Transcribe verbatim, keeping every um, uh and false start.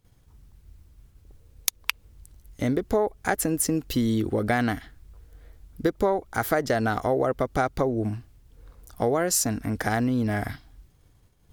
Mbepɔw atsentsen pii wɔ Ghana. Bepɔw Afadza na ɔwar papaapa wɔ mu. Ɔwar sen nkaa no nyinaa.